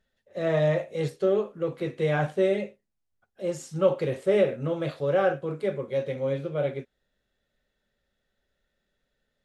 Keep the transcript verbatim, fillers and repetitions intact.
eh, esto lo que te hace es no crecer, no mejorar. ¿Por qué? Porque ya tengo esto para que